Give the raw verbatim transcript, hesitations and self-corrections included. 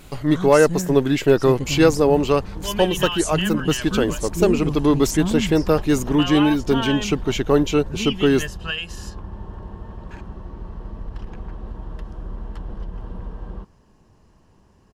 Mikołaja postanowiliśmy jako Przyjazna Łomża wspomóc taki akcent bezpieczeństwa. Chcemy, żeby to były bezpieczne święta. Jest grudzień, ten dzień szybko się kończy, szybko jest...